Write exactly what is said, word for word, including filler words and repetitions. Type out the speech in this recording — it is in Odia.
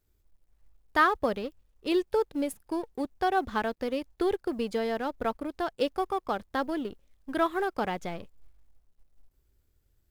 ତା'ପରେ ଇଲତୁତମିଶକୁ ଉତ୍ତର ଭାରତରେ ତୁର୍କ ବିଜୟର ପ୍ରକୃତ ଏକକ କର୍ତ୍ତା ବୋଲି ଗ୍ରହଣ କରାଯାଏ ।